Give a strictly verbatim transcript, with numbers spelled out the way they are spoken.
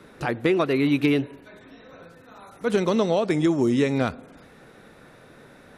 提俾我哋嘅意見。不盡講到我一定要回應啊！